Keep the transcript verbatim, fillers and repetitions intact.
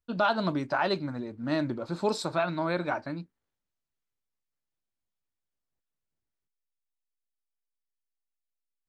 بعد ما بيتعالج من الادمان بيبقى في فرصه فعلا ان هو يرجع تاني؟